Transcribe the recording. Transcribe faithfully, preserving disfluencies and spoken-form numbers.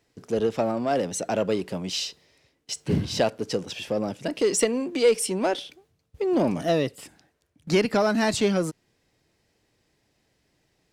falan var ya, mesela araba yıkamış, işte inşaatta çalışmış falan filan. Ki senin bir eksiğin var, ünlü olmak. Evet. Geri kalan her şey hazır.